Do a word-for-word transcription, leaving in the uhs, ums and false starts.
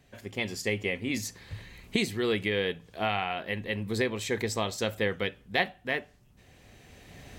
for the Kansas State game. He's he's really good uh, and, and was able to showcase a lot of stuff there. But that that